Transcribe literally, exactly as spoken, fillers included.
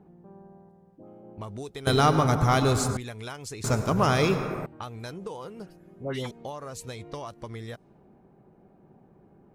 Mabuti na lamang at halos bilang lang sa isang kamay ang nandun ngayong oras na ito at pamilya.